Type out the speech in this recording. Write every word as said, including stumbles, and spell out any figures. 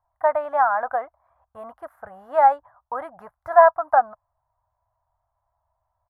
കടയിലെ ആളുകൾ എനിക്ക് ഫ്രീയായി ഒരു ഗിഫ്റ്റ് റാപ്പും തന്നു.